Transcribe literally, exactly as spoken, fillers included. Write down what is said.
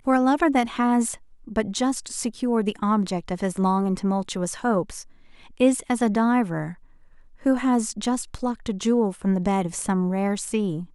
For a lover that has but just secured the object of his long and tumultuous hopes is as a diver who has just plucked a jewel from the bed of some rare sea.